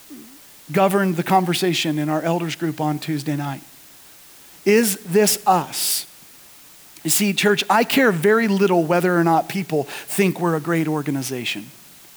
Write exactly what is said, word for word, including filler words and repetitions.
governed the conversation in our elders group on Tuesday night. Is this us? You see, church, I care very little whether or not people think we're a great organization.